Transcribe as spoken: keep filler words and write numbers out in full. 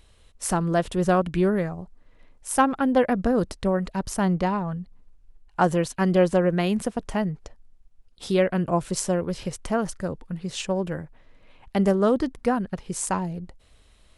Some left without burial, some under a boat turned upside down, others under the remains of a tent. Here an officer with his telescope on his shoulder and a loaded gun at his side.